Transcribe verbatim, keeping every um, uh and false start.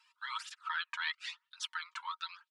"Ruth," cried Drake, and sprang toward them.